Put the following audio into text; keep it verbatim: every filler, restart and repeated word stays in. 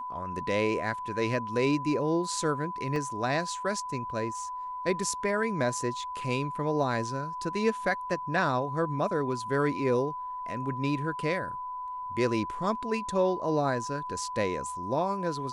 On the day after they had laid the old servant in his last resting place, a despairing message came from Eliza to the effect that now her mother was very ill and would need her care. Billy promptly told Eliza to stay as long as was